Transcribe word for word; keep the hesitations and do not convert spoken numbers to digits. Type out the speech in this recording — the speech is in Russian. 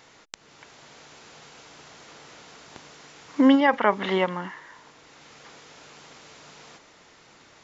у меня проблемы